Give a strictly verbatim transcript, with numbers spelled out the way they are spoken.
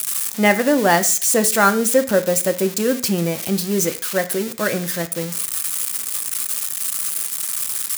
Nevertheless, so strong is their purpose that they do obtain it and use it correctly or incorrectly.